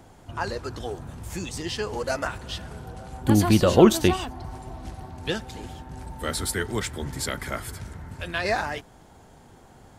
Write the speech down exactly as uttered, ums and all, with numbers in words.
Alle Bedrohungen, physische oder magische. Du wiederholst dich. Wirklich? Was ist der Ursprung dieser Kraft? Naja,